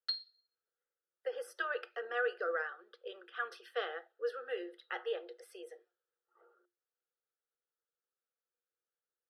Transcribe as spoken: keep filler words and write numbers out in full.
The historic A Merry-Go-Round in County Fair was removed at the end of the season.